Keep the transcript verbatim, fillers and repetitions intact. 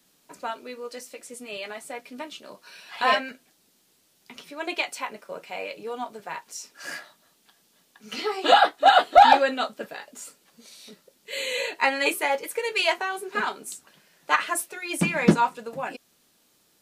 transplant, we will just fix his knee. And I said, conventional. Um, if you want to get technical, okay, you're not the vet. Okay? You are not the vet. And then they said, it's going to be a thousand pounds. That has three zeros after the one.